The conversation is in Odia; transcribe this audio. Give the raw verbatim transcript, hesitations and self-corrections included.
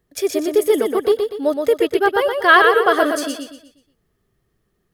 ଯେମିତି ସେ ଲୋକଟି ମୋତେ ପିଟିବା ପାଇଁ କାରରୁ ବାହାରୁଛି।